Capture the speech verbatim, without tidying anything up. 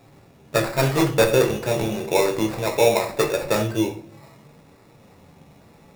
As countries battle income inequality, Singapore must take a stand too.